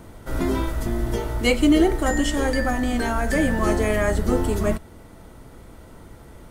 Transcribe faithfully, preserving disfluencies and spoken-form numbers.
দেখে নিলেন কত সহজে বানিয়ে নেওয়া যায় এই মজার রাজভোগ কিংবা